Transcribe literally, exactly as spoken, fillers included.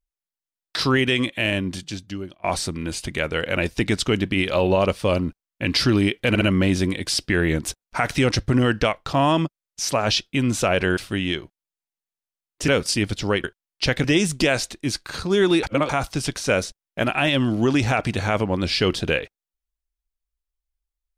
creating and just doing awesomeness together. And I think it's going to be a lot of fun and truly an, an amazing experience. hack the entrepreneur dot com slash insider for you. Check it out, see if it's right. Check it. Today's guest is clearly on a path to success, and I am really happy to have him on the show today.